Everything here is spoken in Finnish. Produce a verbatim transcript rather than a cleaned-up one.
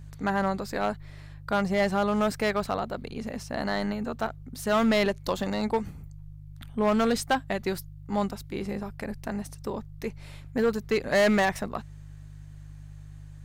Mähän on tosiaan kans jeesaillut noissa Kekosalata-biiseissä ja näin, niin tota, se on meille tosi niinku luonnollista, että just montas biisiä Sakke nyt tänne se tuotti. Me tuotettiin, emme jaksa